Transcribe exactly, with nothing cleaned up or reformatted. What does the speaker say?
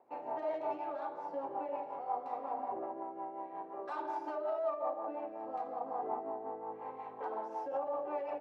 Thank you, I'm so grateful. I'm so grateful. I'm so grateful.